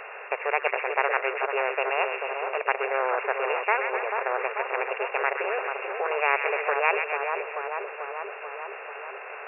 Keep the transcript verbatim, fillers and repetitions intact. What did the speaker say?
Censura que presentaron a principios de mes el Partido Socialista, cuyo portavoz es precisamente Cristian Martínez, Unidad Electoral.